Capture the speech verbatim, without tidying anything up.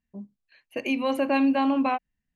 E você tá me dando um bafo.